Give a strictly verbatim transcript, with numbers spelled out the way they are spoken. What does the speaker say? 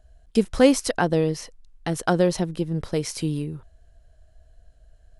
Give place to others as others have given place to you.